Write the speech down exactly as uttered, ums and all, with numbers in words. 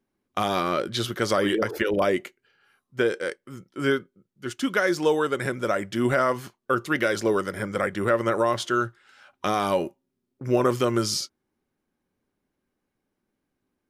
uh, just because I, I feel like the, the there's two guys lower than him that I do have, or three guys lower than him that I do have in that roster. Uh, one of them is